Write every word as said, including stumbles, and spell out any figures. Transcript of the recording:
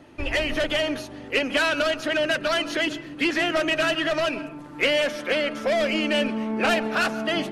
Asia Games im Jahr neunzehnhundertneunzig die Silbermedaille gewonnen. Er steht vor Ihnen leibhaftig